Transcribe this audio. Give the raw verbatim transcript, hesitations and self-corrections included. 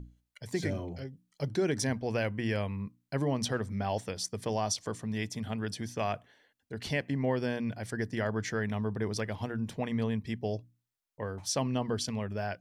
I think so, a, a, a good example of that would be um, everyone's heard of Malthus, the philosopher from the eighteen hundreds who thought there can't be more than, I forget the arbitrary number, but it was like one hundred twenty million people or some number similar to that